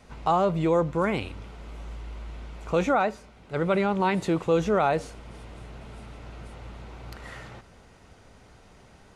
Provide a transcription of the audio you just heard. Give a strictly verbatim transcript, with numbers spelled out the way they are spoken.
of your brain. Close your eyes. Everybody online too, close your eyes.